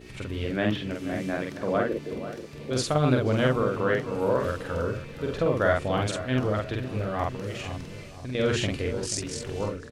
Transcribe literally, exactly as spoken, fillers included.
for the invention of magnetic telegraphy, it was found that whenever a great aurora occurred, the telegraph lines are interrupted in their operation, and the ocean cables cease to work.